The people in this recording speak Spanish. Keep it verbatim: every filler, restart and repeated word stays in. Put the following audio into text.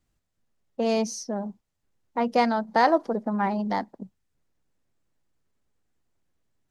Eso. Hay que anotarlo porque imagínate.